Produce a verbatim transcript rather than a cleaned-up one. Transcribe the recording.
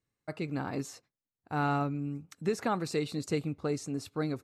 recognize um, this conversation is taking place in the spring of